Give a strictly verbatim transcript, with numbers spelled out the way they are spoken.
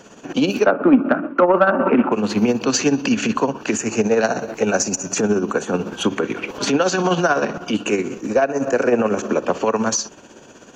y gratuita todo el conocimiento científico que se genera en las instituciones de educación superior. Si no hacemos nada y que ganen terreno las plataformas